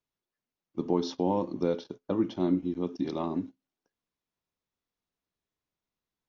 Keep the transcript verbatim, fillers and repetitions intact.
The boy swore that every time he heard the alarm